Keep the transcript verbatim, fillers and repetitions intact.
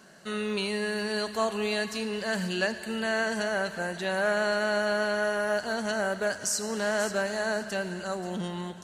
من قرية أهلكناها فجاءها بأسنا بياتا أو هم